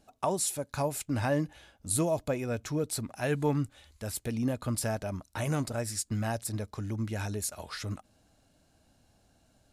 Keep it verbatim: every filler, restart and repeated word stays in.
ausverkauften Hallen, so auch bei ihrer Tour zum Album. Das Berliner Konzert am einunddreißigsten März in der Columbia Halle ist auch schon